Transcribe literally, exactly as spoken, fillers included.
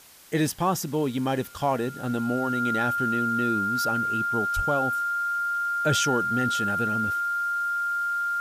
It is possible you might have caught it on the morning and afternoon news on April twelfth, a short mention of it on the